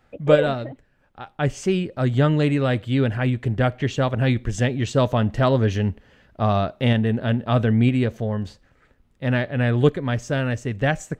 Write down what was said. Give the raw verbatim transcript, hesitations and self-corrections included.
But uh, I see a young lady like you and how you conduct yourself and how you present yourself on television uh, and in, in other media forms. And I, and I look at my son and I say, that's the